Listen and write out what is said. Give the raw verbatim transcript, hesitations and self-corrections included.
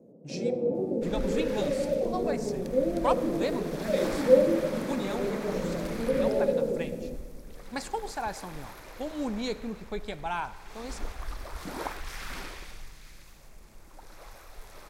de, digamos, vingança. Não vai ser. O próprio lema do governo é esse. União e reconstrução. A união está ali na frente. Mas como será essa união? Como unir aquilo que foi quebrado? Então, esse